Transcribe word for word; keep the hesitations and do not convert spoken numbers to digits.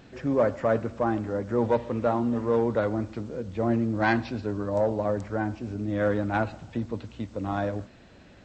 Two, I tried to find her. I drove up and down the road. I went to adjoining ranches. There were all large ranches in the area and asked the people to keep an eye out.